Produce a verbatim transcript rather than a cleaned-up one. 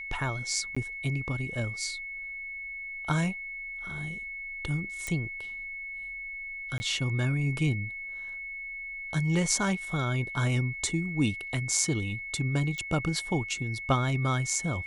palace with anybody else. I... I don't think I shall marry again, unless I find I am too weak and silly to manage Bubba's fortunes by myself.